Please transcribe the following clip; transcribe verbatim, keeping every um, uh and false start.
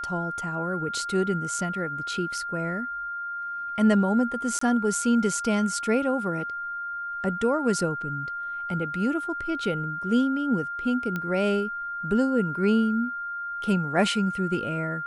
tall tower which stood in the center of the chief square. And the moment that the sun was seen to stand straight over it, a door was opened, and a beautiful pigeon, gleaming with pink and gray, blue and green, came rushing through the air,